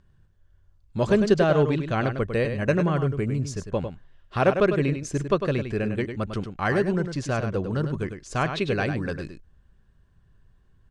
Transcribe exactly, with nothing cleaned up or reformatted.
மொஹஞ்சதாரோவில் காணப்பட்ட நடனமாடும் பெண்ணின் சிற்பம் ஹரப்பர்களின் சிற்பக்கலை திறன்கள் மற்றும் அழகுணர்ச்சி சார்ந்த உணர்வுகள் சாட்சிகளாய் உள்ளது.